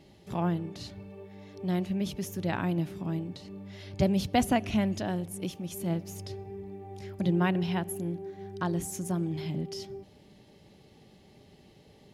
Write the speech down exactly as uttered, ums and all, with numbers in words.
Freund. Nein, für mich bist du der eine Freund, der mich besser kennt als ich mich selbst und in meinem Herzen alles zusammenhält.